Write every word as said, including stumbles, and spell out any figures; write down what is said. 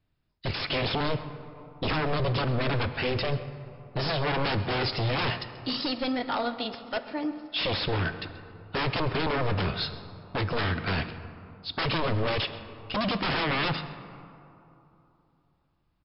Excuse me? You want me to get rid of a painting? This is one of my best yet. Even with all of these footprints? She smirked. I can paint over those. I glared back. Speaking of which, can you get the hell off?